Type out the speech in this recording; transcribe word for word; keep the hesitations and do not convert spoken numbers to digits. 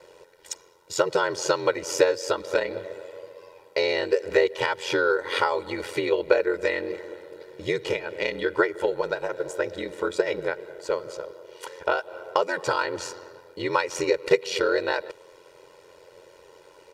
Sometimes somebody says something and they capture how you feel better than you can, and you're grateful when that happens. Thank you for saying that, so-and-so. Uh, other times, you might see a picture, and that